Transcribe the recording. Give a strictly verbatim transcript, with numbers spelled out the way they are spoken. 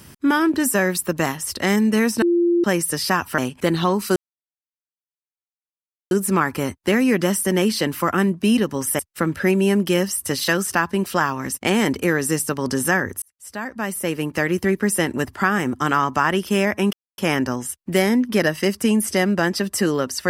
Mom deserves the best, and there's no place to shop for than Whole Foods Market. They're your destination for unbeatable sales, from premium gifts to show-stopping flowers and irresistible desserts. Start by saving thirty-three percent with Prime on all body care and candles. Then get a fifteen-stem bunch of tulips for